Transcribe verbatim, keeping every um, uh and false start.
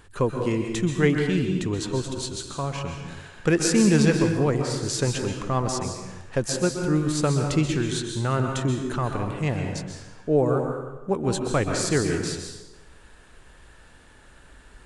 Cope gave too great heed to his hostess's caution, but it seemed as if a voice, essentially promising, had slipped through some teacher's none too competent hands, or, what was quite as serious,